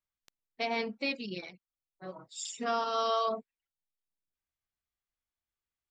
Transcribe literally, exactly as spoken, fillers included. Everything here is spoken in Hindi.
पहनते भी हैं। अच्छा।